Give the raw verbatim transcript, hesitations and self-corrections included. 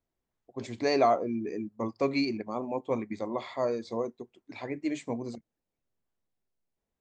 ما كنتش بتلاقي الع... ال- البلطجي اللي معاه المطوه اللي بيطلعها، سواق التوك توك، الحاجات دي مش موجوده زي.